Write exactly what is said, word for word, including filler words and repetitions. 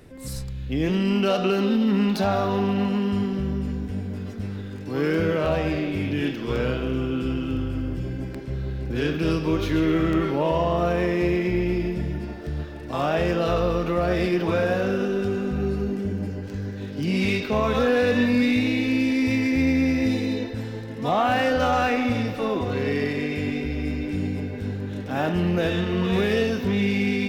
In Dublin town, where I did dwell, lived a butcher boy I loved right well. He courted me my life away, and then with me